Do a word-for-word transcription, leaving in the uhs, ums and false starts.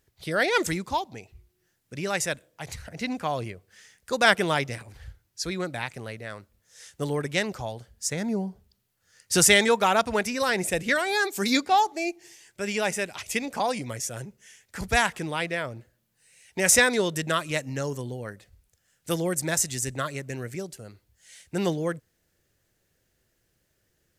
Here I am, for you called me. But Eli said, I, I didn't call you. Go back and lie down. So he went back and lay down. The Lord again called, Samuel. So Samuel got up and went to Eli, and he said, here I am, for you called me. But Eli said, I didn't call you, my son. Go back and lie down. Now Samuel did not yet know the Lord. The Lord's messages had not yet been revealed to him. Then the Lord